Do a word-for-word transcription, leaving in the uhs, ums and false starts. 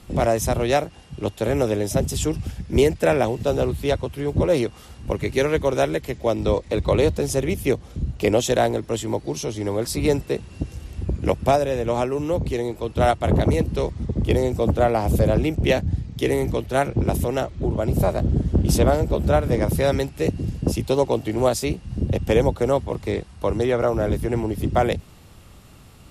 para desarrollar los terrenos del ensanche sur mientras la Junta de Andalucía construye un colegio, porque quiero recordarles que cuando el colegio esté en servicio, que no será en el próximo curso sino en el siguiente, los padres de los alumnos quieren encontrar aparcamientos, quieren encontrar las aceras limpias, quieren encontrar la zona urbanizada y se van a encontrar, desgraciadamente, si todo continúa así, esperemos que no, porque por medio habrá unas elecciones municipales